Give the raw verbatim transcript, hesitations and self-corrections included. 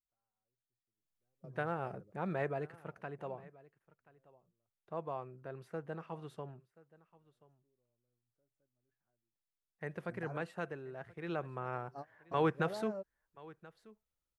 ده انا بالمستوى ده بقى. يا عم عيب عليك، اتفرجت عليه طبعا. طبعا ده المسلسل ده انا حافظه صم. أسطورة والله، مسلسل ملوش حل. انت انت فاكر عارف. المشهد الاخير لما اه موت لا نفسه؟ لا